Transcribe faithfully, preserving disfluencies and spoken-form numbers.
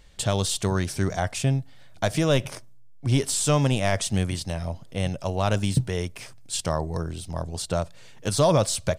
tell a story through action. I feel like we get so many action movies now, and a lot of these big Star Wars, Marvel stuff, it's all about spectacle.